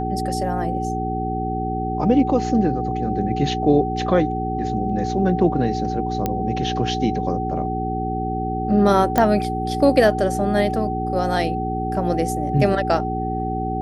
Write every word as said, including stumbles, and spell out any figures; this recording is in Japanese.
しか知らないです。アメリカ住んでた時なんでメキシコ近いですもんね。そんなに遠くないですね。それこそあのメキシコシティとかだったら。まあ多分飛行機だったらそんなに遠くはないかもですね。うん、でもなんか